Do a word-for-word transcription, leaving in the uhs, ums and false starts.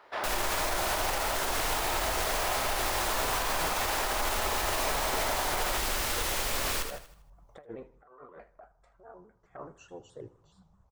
Turning on the left, twelve council seats.